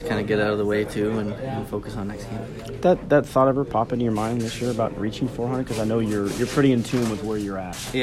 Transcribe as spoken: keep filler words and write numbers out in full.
kind of get out of the way too and, and focus on next game. That that thought ever pop into your mind this year about reaching four hundred? Because I know you're you're pretty in tune with where you're at. Yeah.